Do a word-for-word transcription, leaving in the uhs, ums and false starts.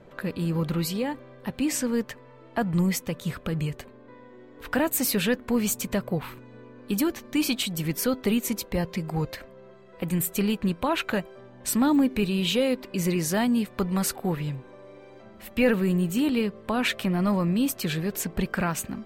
и его друзья описывает одну из таких побед. Вкратце сюжет повести таков. Идет тысяча девятьсот тридцать пятый год. Одиннадцатилетний Пашка с мамой переезжают из Рязани в Подмосковье. В первые недели Пашке на новом месте живется прекрасно.